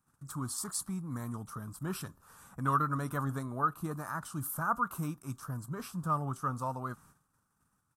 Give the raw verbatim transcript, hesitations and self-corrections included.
to a six-speed manual transmission. In order to make everything work, he had to actually fabricate a transmission tunnel which runs all the way